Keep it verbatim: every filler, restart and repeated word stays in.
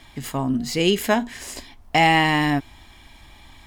van zeven. Uh,